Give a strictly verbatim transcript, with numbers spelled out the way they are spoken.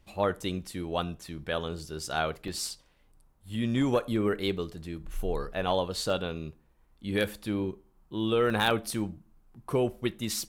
hard thing to want to balance this out, because you knew what you were able to do before, and all of a sudden you have to learn how to cope with this